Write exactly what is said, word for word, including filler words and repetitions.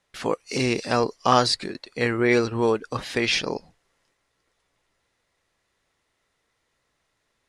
for A. L. Osgood, a railroad official.